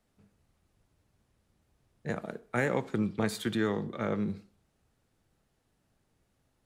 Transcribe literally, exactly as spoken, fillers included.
Yeah, I, I opened my studio um,